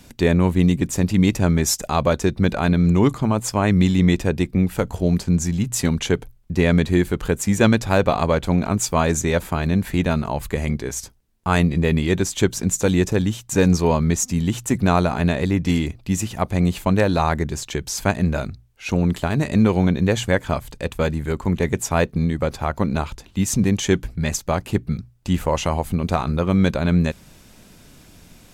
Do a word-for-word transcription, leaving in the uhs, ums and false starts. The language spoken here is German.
der nur wenige Zentimeter misst, arbeitet mit einem null Komma zwei Millimeter dicken verchromten Siliziumchip, der mithilfe präziser Metallbearbeitung an zwei sehr feinen Federn aufgehängt ist. Ein in der Nähe des Chips installierter Lichtsensor misst die Lichtsignale einer L E D, die sich abhängig von der Lage des Chips verändern. Schon kleine Änderungen in der Schwerkraft, etwa die Wirkung der Gezeiten über Tag und Nacht, ließen den Chip messbar kippen. Die Forscher hoffen unter anderem mit einem Netz